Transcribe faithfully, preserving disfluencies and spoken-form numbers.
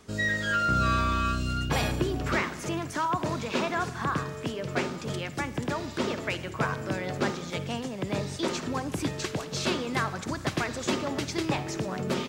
Well, be proud, stand tall, hold your head up high. Be a friend to your friends and don't be afraid to cry. Learn as much as you can and then each one teach one. Share your knowledge with a friend so she can reach the next one.